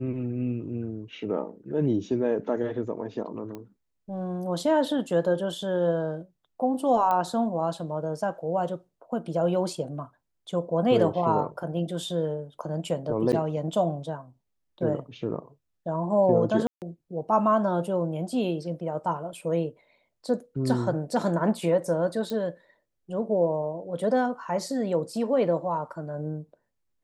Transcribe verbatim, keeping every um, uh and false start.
嗯嗯嗯，是的。那你现在大概是怎么想的呢？嗯，我现在是觉得就是工作啊、生活啊什么的，在国外就会比较悠闲嘛。就国内的对，是话，的，肯定就是可能卷的比较比较累。严重这样。是的，对，是的，然后，但是比较卷。我爸妈呢，就年纪已经比较大了，所以这这嗯很这很难抉择。就是如果我觉得还是有机会的话，可能